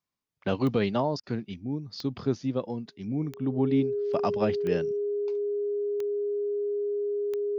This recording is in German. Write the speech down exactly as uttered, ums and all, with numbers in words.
Darüber hinaus können Immunsuppressiva und Immunglobulin verabreicht werden.